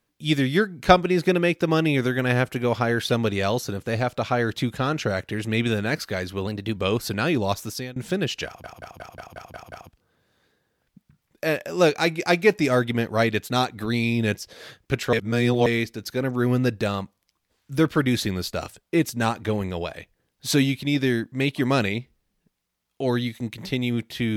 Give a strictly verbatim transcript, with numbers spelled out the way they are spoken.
either your company is going to make the money or they're going to have to go hire somebody else. And if they have to hire two contractors, maybe the next guy's willing to do both. So now you lost the sand and finish job. Uh, look, I, I get the argument, right? It's not green. It's petroleum waste. It's going to ruin the dump. They're producing the stuff. It's not going away. So you can either make your money or you can continue to